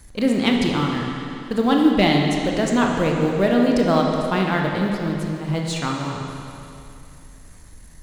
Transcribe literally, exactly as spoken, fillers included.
It is an empty honor, for the one who bends but does not break will readily develop the fine art of influencing the headstrong one.